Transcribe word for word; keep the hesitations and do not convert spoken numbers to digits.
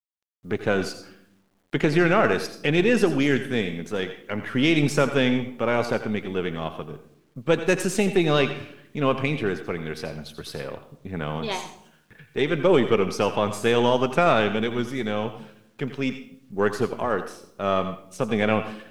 because because you're an artist, and it is a weird thing. It's like I'm creating something, but I also have to make a living off of it. But that's the same thing like, you know, a painter is putting their sadness for sale, you know. It's, yeah. David Bowie put himself on sale all the time, and it was, you know, complete works of art. Um, something I don't,